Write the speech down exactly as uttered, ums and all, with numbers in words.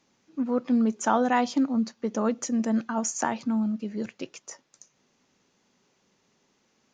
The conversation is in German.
wurden mit zahlreichen und bedeutenden Auszeichnungen gewürdigt.